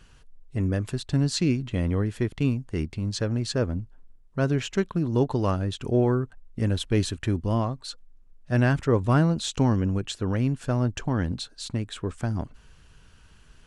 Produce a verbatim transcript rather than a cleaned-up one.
In Memphis, Tennessee, January fifteenth, eighteen seventy-seven, rather strictly localized or in a space of two blocks, and after a violent storm in which the rain fell in torrents, snakes were found.